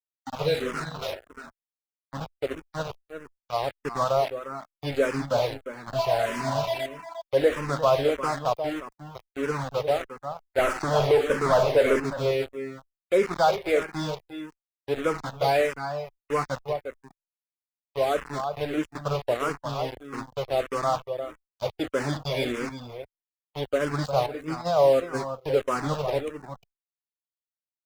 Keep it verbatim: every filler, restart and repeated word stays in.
हमारे के द्वारा की जा रही पहल पहले हम व्यापारियों का काफी उत्पीड़न होता था, जानते हैं लोग सट्टेबाजी कर लेते थे, कई प्रकार की ऐसी दुर्लभ घटनाएं हुआ करती थी। तो आज आज न्यूज़पेपर द्वारा ऐसी पहल की गई है, ये पहल बड़ी सराहनीय है और व्यापारियों को बहुत